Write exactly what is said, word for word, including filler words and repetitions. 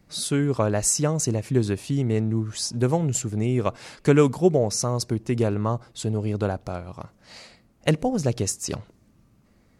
sur la science et la philosophie, mais nous devons nous souvenir que le gros bon sens peut également se nourrir de la peur. Elle pose la question: